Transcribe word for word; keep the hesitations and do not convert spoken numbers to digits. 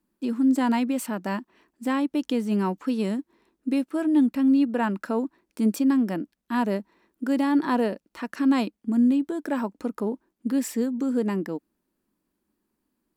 दिहुनजानाय बेसादआ जाय पेकेजिंआव फैयो, बेफोर नोंथांनि ब्रान्डखौ दिन्थिनांगोन आरो गोदान आरो थाखानाय मोन्नैबो ग्राहकफोरखौ गोसो बोहोनांगौ।